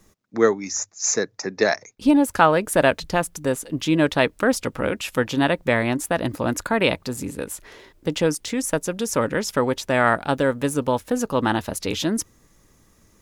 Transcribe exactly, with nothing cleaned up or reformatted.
where we sit today. He and his colleagues set out to test this genotype-first approach for genetic variants that influence cardiac diseases. They chose two sets of disorders for which there are other visible physical manifestations.